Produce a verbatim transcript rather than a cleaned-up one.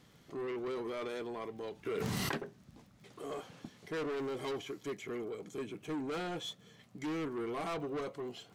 really well without adding a lot of bulk to it. Uh, carry around that holster, fix her anyway. But these are two nice, good, reliable weapons